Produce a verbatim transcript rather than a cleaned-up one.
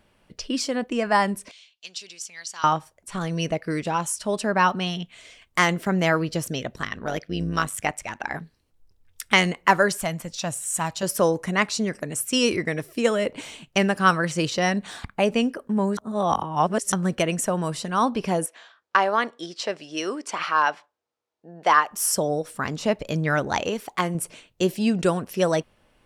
invitation at the event, introducing herself, telling me that Guru Joss told her about me. And from there, we just made a plan. We're like, we must get together. And ever since, it's just such a soul connection. You're going to see it. You're going to feel it in the conversation. I think most of us, I'm like getting so emotional because I want each of you to have that soul friendship in your life. And if you don't feel like